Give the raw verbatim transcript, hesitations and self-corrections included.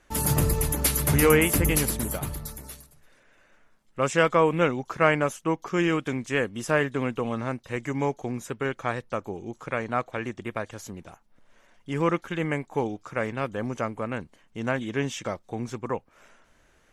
브이오에이 세계뉴스입니다. 러시아가 오늘 우크라이나 수도 키이우 등지에 미사일 등을 동원한 대규모 공습을 가했다고 우크라이나 관리들이 밝혔습니다. 이호르 클리멘코 우크라이나 내무장관은 이날 이른 시각 공습으로